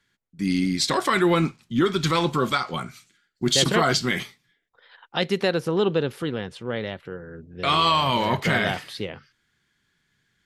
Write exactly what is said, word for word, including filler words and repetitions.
The Starfinder one, you're the developer of that one, which That's surprised right. me. I did that as a little bit of freelance right after. The, oh, uh, okay. I left. Yeah.